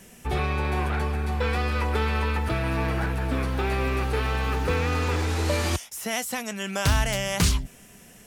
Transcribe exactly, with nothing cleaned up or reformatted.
세상은 늘 말해